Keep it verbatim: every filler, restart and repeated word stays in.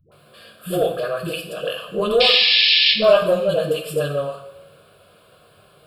Vågarna glittrade, och då bara kom den där texten och